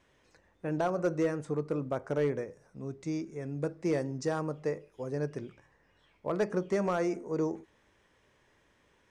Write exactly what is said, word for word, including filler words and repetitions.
രണ്ടാമത്തെ അധ്യായം സൂറത്തുൽ ബഖറയുടെ നൂറ്റി എൺപത്തി അഞ്ചാമത്തെ വചനത്തിൽ വളരെ കൃത്യമായി ഒരു